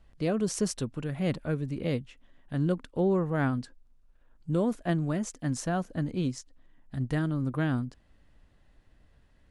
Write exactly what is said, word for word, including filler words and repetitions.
The elder sister put her head over the edge and looked all around, north and west and south and east, and down on the ground.